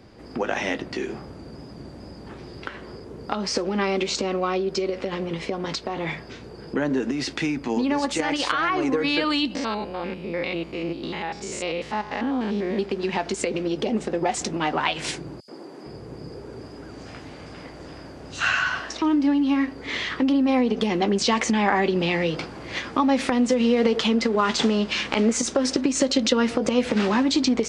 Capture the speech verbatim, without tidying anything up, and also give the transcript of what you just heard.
what I had to do. Oh, so when I understand why you did it, then I'm going to feel much better. Brenda, these people, you know what, Sonny, family, I really don't want to hear anything you have to say. I don't want to hear anything you have to say to me again for the rest of my life. That's what I'm doing here. I'm getting married again. That means Jax and I are already married. All my friends are here. They came to watch me, and this is supposed to be such a joyful day for me. Why would you do this